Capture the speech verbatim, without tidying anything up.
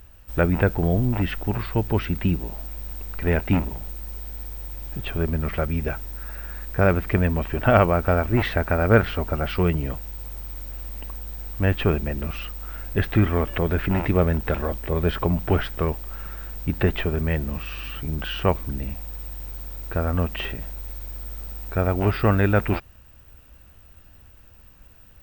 la vida como un discurso positivo, creativo. Echo de menos la vida, cada vez que me emocionaba, cada risa, cada verso, cada sueño. Me echo de menos. Estoy roto, definitivamente roto, descompuesto, y te echo de menos, insomne, cada noche. Cada hueso anhela tus